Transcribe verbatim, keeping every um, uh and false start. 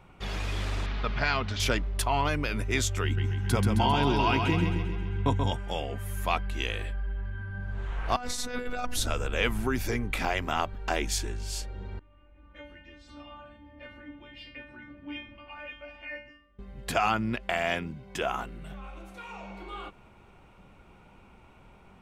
The power to shape time and history to, to my liking? Oh, fuck yeah. I set it up so that everything came up aces. Every design, every wish, every whim I ever had. Done and done.